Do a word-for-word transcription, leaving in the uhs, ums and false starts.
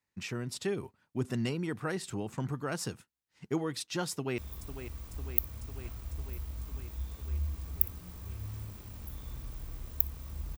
Insurance too, with the Name Your Price tool from Progressive. It works just the way the way the way the way the way the way the way.